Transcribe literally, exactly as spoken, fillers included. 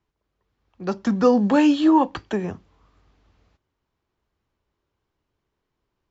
Да ты долбоеб ты